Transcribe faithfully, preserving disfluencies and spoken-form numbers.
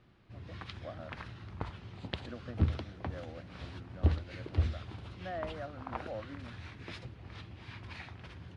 Okay. Och här. Det råkar inte vara så mycket och inte julgranen eller hålla. Nej, alltså nu har vi